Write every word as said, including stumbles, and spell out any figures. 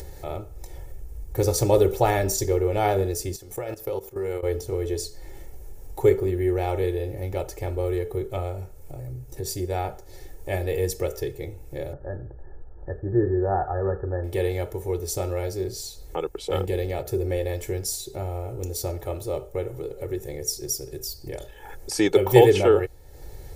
because um, some other plans to go to an island and see some friends fell through, and so we just quickly rerouted and, and got to Cambodia quick, uh, um, to see that, and it is breathtaking. Yeah, and if you do do that, I recommend getting up before the sun rises, one hundred percent, and getting out to the main entrance uh, when the sun comes up right over everything. It's it's it's yeah. See the culture.